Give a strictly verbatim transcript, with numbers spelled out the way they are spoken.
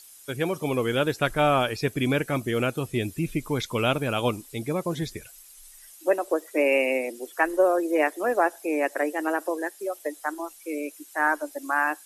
Decíamos, como novedad destaca ese primer campeonato científico escolar de Aragón. ¿En qué va a consistir? Bueno, pues eh, buscando ideas nuevas que atraigan a la población, pensamos que quizá donde más